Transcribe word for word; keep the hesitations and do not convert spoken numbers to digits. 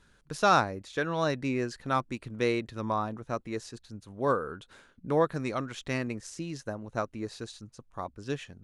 Besides, general ideas cannot be conveyed to the mind without the assistance of words, nor can the understanding seize them without the assistance of propositions.